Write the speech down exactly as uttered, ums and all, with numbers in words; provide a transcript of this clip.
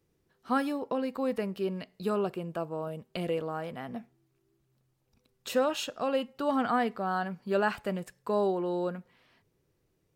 Haju oli kuitenkin jollakin tavoin erilainen. Josh oli tuohon aikaan jo lähtenyt kouluun.